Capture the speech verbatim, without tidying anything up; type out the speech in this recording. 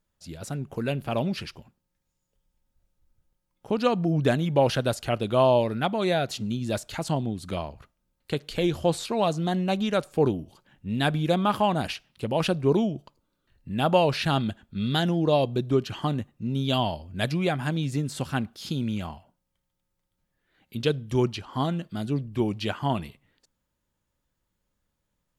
اصلا کلن فراموشش کن. کجا بودنی باشد از کردگار، نباید نیز از کس آموزگار. که کیخسرو از من نگیرد فروغ، نبیره مخوانش که باشد دروغ. نباشم من او را به دو جهان نیا، نجویم همی زین سخن کیمیا. اینجا دو جهان منظور دو جهانه.